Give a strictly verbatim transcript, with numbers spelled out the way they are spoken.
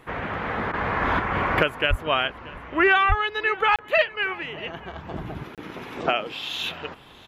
Because guess what? We are in the new Brad Pitt movie! Oh shit.